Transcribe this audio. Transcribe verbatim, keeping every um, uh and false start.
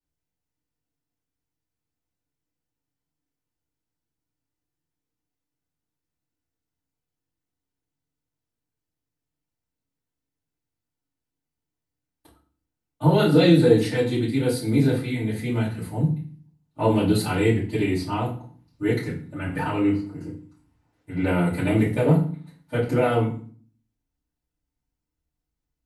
هو زيه زي الشات جي بي تي، بس الميزه فيه ان فيه ميكروفون. اول ما تدوس عليه بيبتدي يسمعك ويكتب، تمام، بيحاول يكتب الكلام اللي كتبه. فبتبقى